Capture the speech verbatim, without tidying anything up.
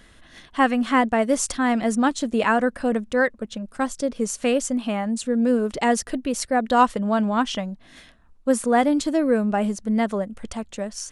Having had by this time as much of the outer coat of dirt which encrusted his face and hands removed as could be scrubbed off in one washing, was led into the room by his benevolent protectress.